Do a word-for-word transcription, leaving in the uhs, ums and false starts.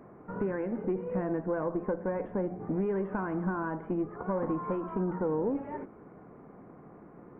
experience this term as well, because we're actually really trying hard to use quality teaching tools